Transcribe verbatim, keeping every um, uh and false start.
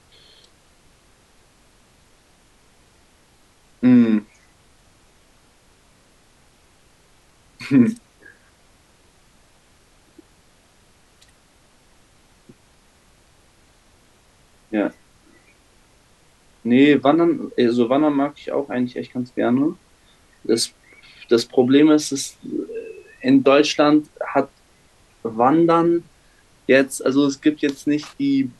Mhm. Ja. Nee, Wandern, also Wandern mag ich auch eigentlich echt ganz gerne. Das, das Problem ist, dass in Deutschland hat Wandern jetzt, also es gibt jetzt nicht die